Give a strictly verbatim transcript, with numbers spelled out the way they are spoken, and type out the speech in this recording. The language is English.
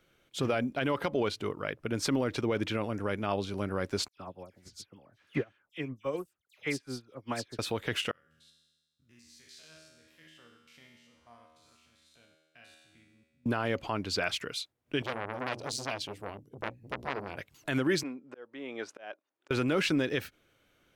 So that I know a couple ways to do it right, but in similar to the way that you don't learn to write novels, you learn to write this novel. I think it's similar. Yeah. In both cases of my successful Kickstarter, the success of the Kickstarter changed the product to such an extent as to be nigh upon disastrous. In general, not disastrous, wrong, but problematic. And the reason there being is that there's a notion that if